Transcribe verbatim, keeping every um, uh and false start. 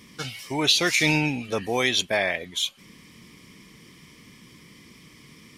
Who was searching the boys' bags.